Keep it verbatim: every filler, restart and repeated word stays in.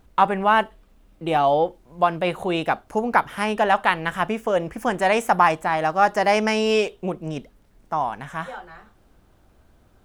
เอาเป็นว่าเดี๋ยวบอลไปคุยกับผู้กำกับให้ก็แล้วกันนะคะพี่เฟิร์นพี่เฟิร์นจะได้สบายใจแล้วก็จะได้ไม่หงุดหงิดต่อนะคะเดี๋ยวนะ